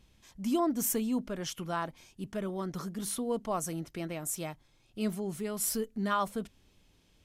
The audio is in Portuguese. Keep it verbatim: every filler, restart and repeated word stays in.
De onde saiu para estudar e para onde regressou após a independência. Envolveu-se na alfabetização